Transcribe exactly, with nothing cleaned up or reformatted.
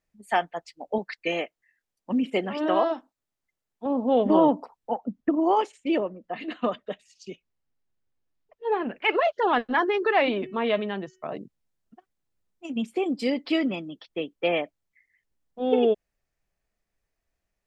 さんたちも多くて、お店の人。ほうほうほう。もう、どうしようみたいな、私。そうなんだ。え、マイさんは何年ぐらいマイアミなんですか？にせんじゅうきゅうねんに来ていて、お